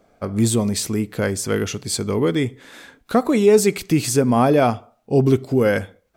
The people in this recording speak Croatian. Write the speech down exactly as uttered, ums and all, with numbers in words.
vizualnih slika i svega što ti se dogodi. Kako jezik tih zemalja oblikuje